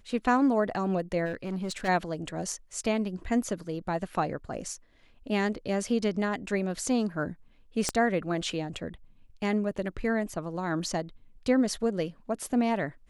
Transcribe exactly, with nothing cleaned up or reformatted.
She found Lord Elmwood there in his traveling dress, standing pensively by the fireplace, and, as he did not dream of seeing her, he started when she entered, and with an appearance of alarm said, "Dear Miss Woodley, what's the matter?"